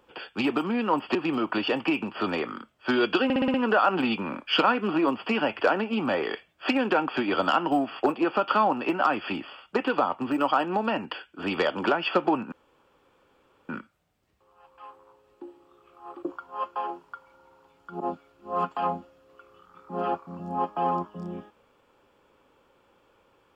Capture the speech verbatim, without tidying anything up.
Wir bemühen uns, dir wie möglich entgegenzunehmen. Für dringende Anliegen schreiben Sie uns direkt eine E-Mail. Vielen Dank für Ihren Anruf und Ihr Vertrauen in iFees. Bitte warten Sie noch einen Moment. Sie werden gleich verbunden.